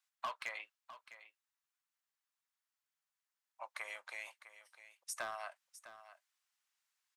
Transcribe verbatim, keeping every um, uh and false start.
Ok, ok. Ok, ok, ok, ok. Está, está.